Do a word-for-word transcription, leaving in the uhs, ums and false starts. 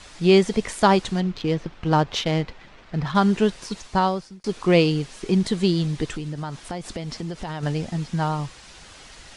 years of excitement, years of bloodshed, and hundreds of thousands of graves intervene between the months I spent in the family and now.